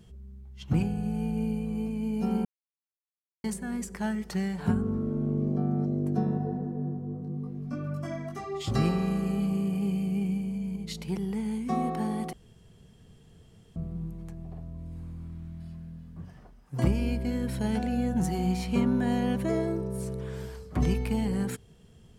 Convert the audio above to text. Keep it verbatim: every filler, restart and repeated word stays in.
Schnee, eiskalte Hand. Schnee, Stille über die Wand. Wege verlieren sich himmelwärts, Blicke